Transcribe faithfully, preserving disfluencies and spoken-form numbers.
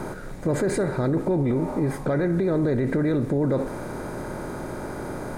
Professor Hanukoglu is currently on the editorial board of